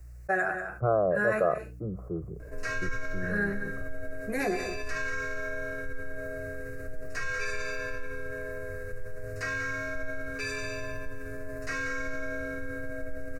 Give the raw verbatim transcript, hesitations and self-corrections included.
から、はい、なんかいい数字、うん、ねえ。